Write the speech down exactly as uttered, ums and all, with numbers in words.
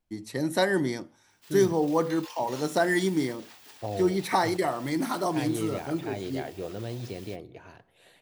前三十名，最后我只跑了个三十一名，就一差一点没拿到名次，很可惜，差一点，有那么一点点遗憾。